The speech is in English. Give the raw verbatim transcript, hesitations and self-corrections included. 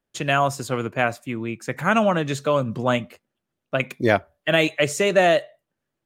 analysis over the past few weeks, I kind of want to just go in blank. Like, yeah. And I, I say that